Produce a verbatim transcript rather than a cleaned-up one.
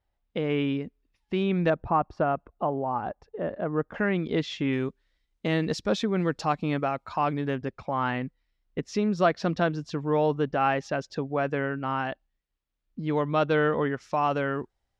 a theme that pops up a lot, a, a recurring issue, and especially when we're talking about cognitive decline, it seems like sometimes it's a roll of the dice as to whether or not your mother or your father